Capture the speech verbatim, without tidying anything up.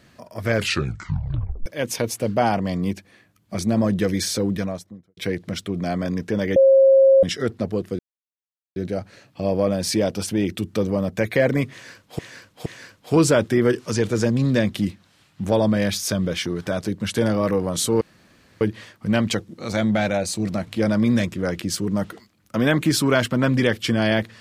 a verseny. Edzhetsz te bármennyit, az nem adja vissza ugyanazt, mint hogyha itt most tudnál menni. Tényleg egy és öt napot, vagy hogy a, ha a Valenciát azt végig tudtad volna tekerni. Hozzátéve, hogy azért ezen mindenki valamelyest szembesül. Tehát, hogy itt most tényleg arról van szó, hogy, hogy nem csak az emberrel szúrnak ki, hanem mindenkivel kiszúrnak. Ami nem kiszúrás, mert nem direkt csinálják,